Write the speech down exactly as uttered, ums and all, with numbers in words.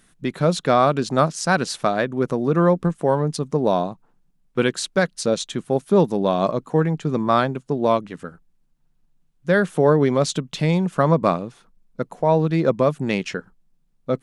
Because God is not satisfied with a literal performance of the law, but expects us to fulfill the law according to the mind of the lawgiver. Therefore we must obtain from above a quality above nature,